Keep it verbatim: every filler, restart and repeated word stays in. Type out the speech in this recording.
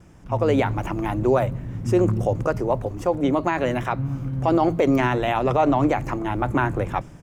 เขาก็เลยอยากมาทำงานด้วยซึ่งผมก็ถือว่าผมโชคดีมากๆเลยนะครับเพราะน้องเป็นงานแล้วแล้วก็น้องอยากทำงานมากๆเลยครับ